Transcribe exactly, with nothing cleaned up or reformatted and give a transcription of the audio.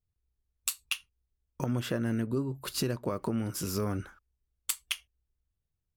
Omushana nigwo gukukira kwaka omu nsi zoona.